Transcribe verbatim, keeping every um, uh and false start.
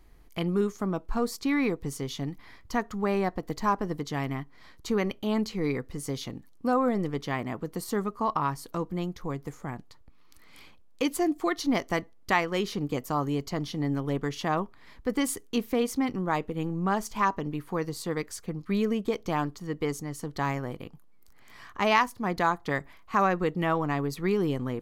and move from a posterior position, tucked way up at the top of the vagina, to an anterior position, lower in the vagina, with the cervical os opening toward the front. It's unfortunate that dilation gets all the attention in the labor show, but this effacement and ripening must happen before the cervix can really get down to the business of dilating. I asked my doctor how I would know when I was really in labor,